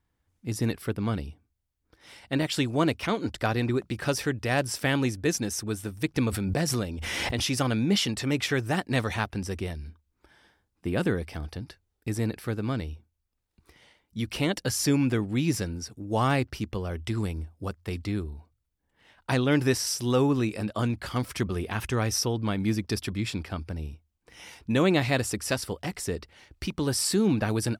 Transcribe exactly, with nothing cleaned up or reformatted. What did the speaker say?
is in it for the money. And actually, one accountant got into it because her dad's family's business was the victim of embezzling, and she's on a mission to make sure that never happens again. The other accountant is in it for the money. You can't assume the reasons why people are doing what they do. I learned this slowly and uncomfortably after I sold my music distribution company. Knowing I had a successful exit, people assumed I was an